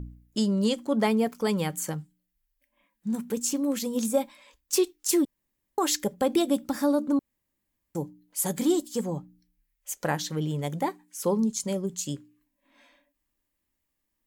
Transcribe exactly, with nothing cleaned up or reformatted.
и никуда не отклоняться. Но почему же нельзя чуть-чуть, немножко побегать по холодному воздуху, согреть его? Спрашивали иногда солнечные лучи.